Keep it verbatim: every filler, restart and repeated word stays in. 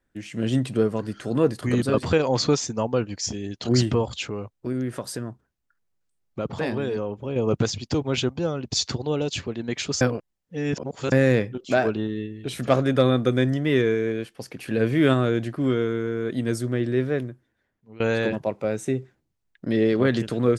J'imagine qu'il doit y avoir des tournois, des trucs Oui, comme ça bah aussi. après, en soi, c'est normal vu que c'est truc Oui, sport, tu vois. oui, oui, forcément. Bah après, en Ouais, vrai, euh, en vrai, on va pas se mytho. Moi, j'aime bien les petits tournois là, tu vois, les mecs chauds, ça. ouais, Et bon, ouais. tu vois, Bah, les. je vais parler d'un d'un animé, euh, je pense que tu l'as vu, hein, euh, du coup, euh, Inazuma Eleven, parce qu'on Ouais, n'en parle pas assez. Mais ouais, les ok. tournois